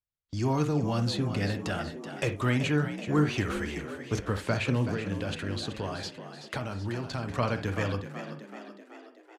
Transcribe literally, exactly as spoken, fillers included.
You're the ones who get it done. At Grainger, we're here for you with professional-grade industrial supplies. Count on real-time product availability.